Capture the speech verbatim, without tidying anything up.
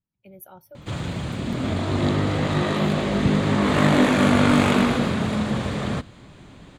It is also